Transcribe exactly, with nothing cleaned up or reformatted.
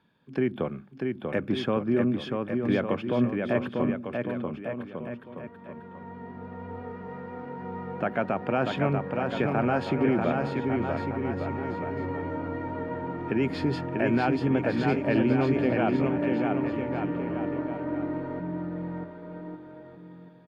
Τρίτον, τρίτον, επεισόδιο, επεισόδιο, τριακοστών, τριακοστών, έκτον. Τα καταπράσινον και θανάση γρήβα. Ρήξεις ενάργη μεταξύ Ελλήνων και Γάλλων.